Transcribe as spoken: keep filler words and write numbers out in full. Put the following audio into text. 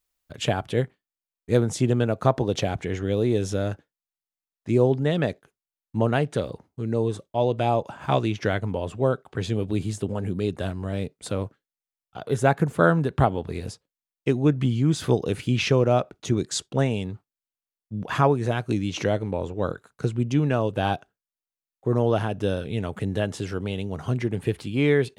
chapter. We haven't seen him in a couple of chapters, really, is uh, the old Namek, Monaito, who knows all about how these Dragon Balls work. Presumably, he's the one who made them, right? So uh, is that confirmed? It probably is. It would be useful if he showed up to explain how exactly these Dragon Balls work, because we do know that Granola had to, you know, condense his remaining one hundred fifty years